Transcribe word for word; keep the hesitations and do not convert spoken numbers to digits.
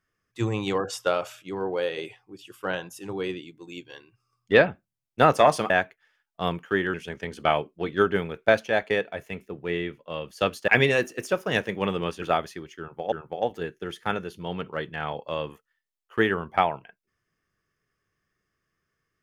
doing your stuff your way with your friends in a way that you believe in. Yeah. No, it's awesome. Back, um, creators interesting things about what you're doing with Best Jacket. I think the wave of Substack. I mean, it's it's definitely I think one of the most. There's obviously what you're involved you're involved in. There's kind of this moment right now of creator empowerment.